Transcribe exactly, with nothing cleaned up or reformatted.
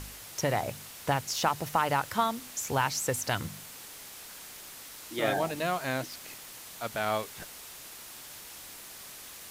today. That's shopify.com slash system. Yeah. So I want to now ask about